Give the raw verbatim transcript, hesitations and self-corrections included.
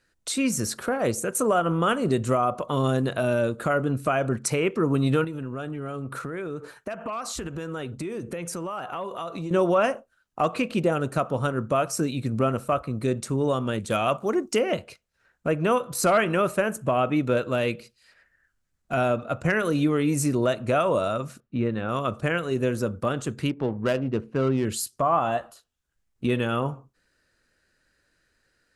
Jesus Christ, that's a lot of money to drop on a carbon fiber taper when you don't even run your own crew. That boss should have been like, dude, thanks a lot. I'll, I'll you know what? I'll kick you down a couple hundred bucks so that you can run a fucking good tool on my job. What a dick. Like, no, sorry, no offense, Bobby, but like, uh, apparently you were easy to let go of, you know, apparently there's a bunch of people ready to fill your spot, you know.